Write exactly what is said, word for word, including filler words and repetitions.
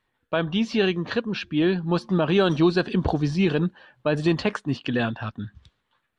Beim diesjährigen Krippenspiel mussten Maria und Josef improvisieren, weil sie den Text nicht gelernt hatten.